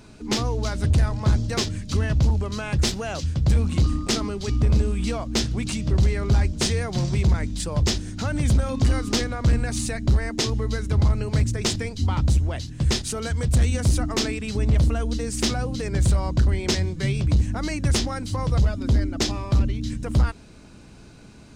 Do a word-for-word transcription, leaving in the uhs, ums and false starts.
Mo as I count my dough, Grand Puba Maxwell, Doogie, coming with the New York. We keep it real like jail when we might talk. Honeys know cause when I'm in a set, Grand Puba is the one who makes they stink box wet. So let me tell you something, lady, when your float is floating, it's all cream and baby. I made this one for the brothers in the party to find